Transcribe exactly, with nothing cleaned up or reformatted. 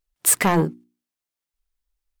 使う。